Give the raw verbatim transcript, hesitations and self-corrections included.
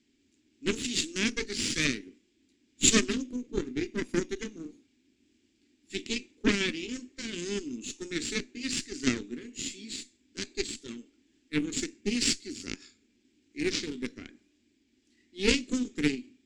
Não fiz nada de sério. Só não concordei com a falta de amor. Fiquei quarenta anos, comecei a pesquisar. O grande X da questão é você pesquisar. Esse é o detalhe. E encontrei